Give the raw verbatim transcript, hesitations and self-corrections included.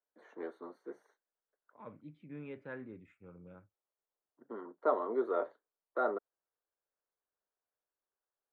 düşünüyorsunuz siz? Abi iki gün yeterli diye düşünüyorum ya. Hı, tamam, güzel. Ben de